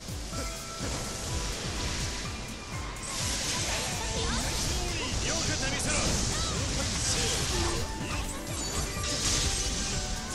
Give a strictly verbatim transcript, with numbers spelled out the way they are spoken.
避けてみせろ。